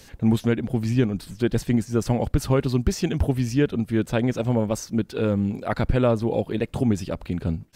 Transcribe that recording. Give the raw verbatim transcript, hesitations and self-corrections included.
dann mussten wir halt improvisieren und deswegen ist dieser Song auch bis heute so ein bisschen improvisiert und wir zeigen jetzt einfach mal, was mit ähm, A Cappella so auch elektromäßig abgehen kann.